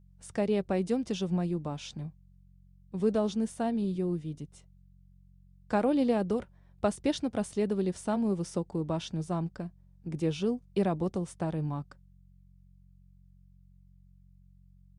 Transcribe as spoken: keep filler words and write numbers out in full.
Скорее пойдемте же в мою башню. Вы должны сами ее увидеть. Король и Леодор поспешно проследовали в самую высокую башню замка, где жил и работал старый маг.